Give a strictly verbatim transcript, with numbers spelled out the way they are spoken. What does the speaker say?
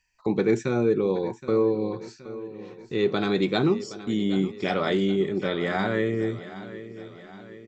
competencia de los Juegos eh, Panamericanos y claro, ahí en realidad es